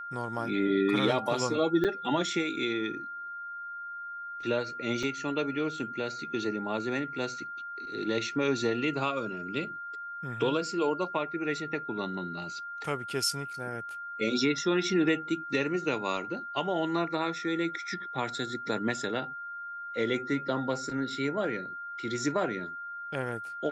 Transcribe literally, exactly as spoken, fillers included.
Normal Ee, karalık ya kullanım. bastırılabilir ama şey e, plas, enjeksiyonda biliyorsun plastik özelliği, malzemenin plastikleşme özelliği daha önemli. Hı hı. Dolayısıyla orada farklı bir reçete kullanman lazım. Tabii kesinlikle evet. Enjeksiyon için ürettiklerimiz de vardı ama onlar daha şöyle küçük parçacıklar. Mesela elektrik lambasının şeyi var ya, prizi var ya. Evet.